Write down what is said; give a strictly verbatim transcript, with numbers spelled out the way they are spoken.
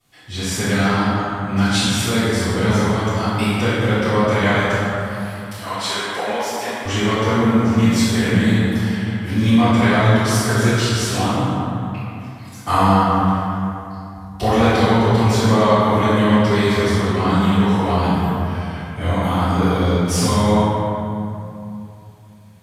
Že se dá na číslech zobrazovat a interpretovat realita. Jo, čili pomoct těm uživatelům uvnitř firmy vnímat realitu skrze čísla a podle toho potom třeba ovlivňovat to jejich rozhodování nebo chování. Jo, a co